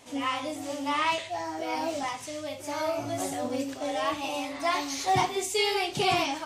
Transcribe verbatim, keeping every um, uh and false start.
Tonight is the night, bells fly till it's over, so we put our hands up, like the ceiling can't hold.